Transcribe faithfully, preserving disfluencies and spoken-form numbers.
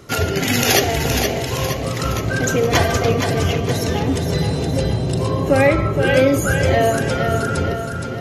Kasi wala na tayong vegetables na. Fourth is uh, uh,